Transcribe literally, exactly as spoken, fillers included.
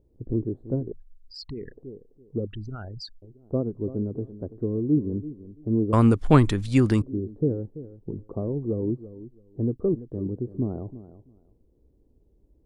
The painter started, stared, rubbed his eyes, thought it was another spectral illusion, and was on the point of yielding to his terror when Carl rose and approached them with a smile.